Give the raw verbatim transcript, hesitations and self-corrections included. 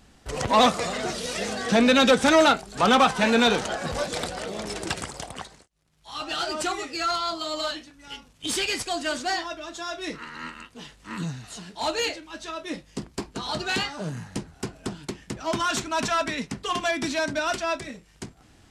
Ah! Kendine döksene ulan! Bana bak, kendine dök! Abi hadi çabuk ya, Allah Allah! İşe geç kalacağız be! Abi aç abi! Abi! Aç abi! Hadi be! Allah aşkına aç abi! Donuma edeceğim be, aç abi!